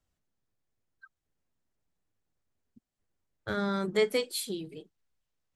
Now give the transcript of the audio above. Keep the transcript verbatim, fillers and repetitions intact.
Ahn, detetive.